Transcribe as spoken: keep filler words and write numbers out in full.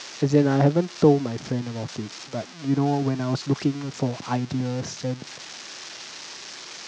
As in, I haven't told my friend about it, but you know, when I was looking for ideas, then